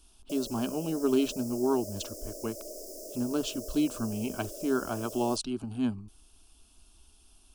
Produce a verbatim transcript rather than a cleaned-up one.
He is my only relation in the world, Mister Pickwick, and unless you plead for me, I fear I have lost even him."